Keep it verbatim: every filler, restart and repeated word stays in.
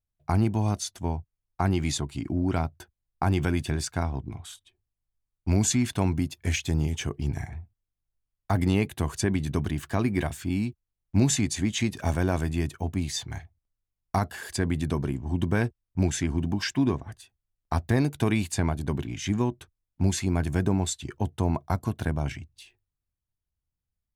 Ani bohatstvo, ani vysoký úrad, ani veliteľská hodnosť. Musí v tom byť ešte niečo iné. Ak niekto chce byť dobrý v kaligrafii, musí cvičiť a veľa vedieť o písme. Ak chce byť dobrý v hudbe, musí hudbu študovať. A ten, ktorý chce mať dobrý život, musí mať vedomosti o tom, ako treba žiť.